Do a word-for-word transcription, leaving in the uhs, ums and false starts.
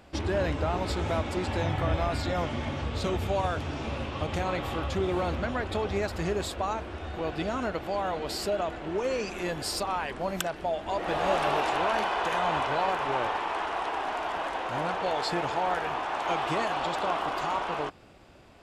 Donaldson, Bautista, Encarnacion so far accounting for two of the runs. Remember I told you he has to hit a spot? Well, Dioner Navarro was set up way inside, wanting that ball up and in, and it's right down Broadway. And that ball's hit hard, and again, just off the top of the